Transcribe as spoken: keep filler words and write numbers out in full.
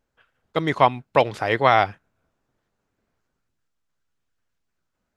ก็มีความโปร่งใสกว่า